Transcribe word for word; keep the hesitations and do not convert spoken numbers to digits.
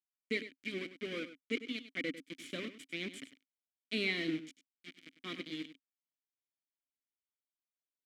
your, your, your Whitney credits is so expansive, and comedy